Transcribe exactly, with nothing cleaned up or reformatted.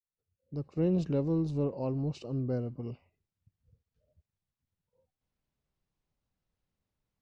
The cringe levels were almost unbearable.